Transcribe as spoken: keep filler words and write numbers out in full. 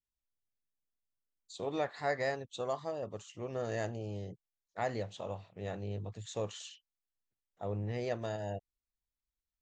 بس اقول لك حاجه، يعني بصراحه يا برشلونه يعني عاليه بصراحه، يعني ما تخسرش، او ان هي ما